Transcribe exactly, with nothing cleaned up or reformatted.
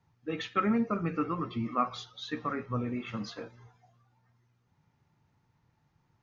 The experimental methodology lacks separate validation set.